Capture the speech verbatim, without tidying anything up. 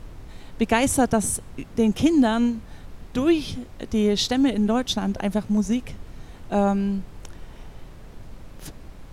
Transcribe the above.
begeistert, dass den Kindern durch die Stämme in Deutschland einfach Musik ähm,